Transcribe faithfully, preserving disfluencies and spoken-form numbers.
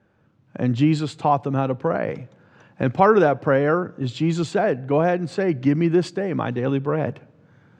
And Jesus taught them how to pray. And part of that prayer is Jesus said, go ahead and say, give me this day my daily bread.